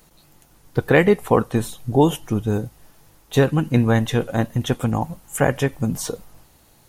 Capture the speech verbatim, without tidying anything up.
The credit for this goes to the German inventor and entrepreneur Friedrich Winzer.